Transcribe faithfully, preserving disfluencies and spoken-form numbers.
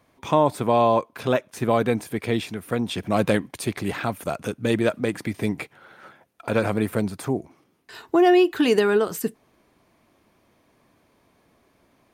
part of our collective identification of friendship, and I don't particularly have that, that maybe that makes me think I don't have any friends at all. Well, no, equally, there are lots of